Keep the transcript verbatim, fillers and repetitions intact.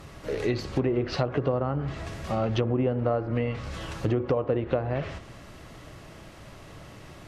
इस पूरे एक साल के दौरान जमहूरी अंदाज में जो एक तौर तरीका है